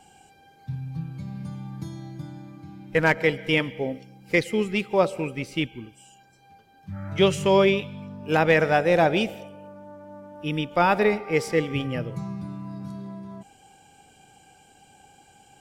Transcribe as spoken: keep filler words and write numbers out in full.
En aquel tiempo, Jesús dijo a sus discípulos: Yo soy la verdadera vid, y mi Padre es el viñador.